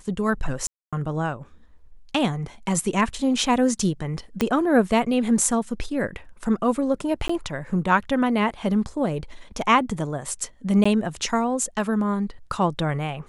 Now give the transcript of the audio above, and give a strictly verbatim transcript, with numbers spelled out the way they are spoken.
the doorpost down below. And, as the afternoon shadows deepened, the owner of that name himself appeared, from overlooking a painter whom Doctor Manette had employed to add to the list the name of Charles Evrémonde called Darnay.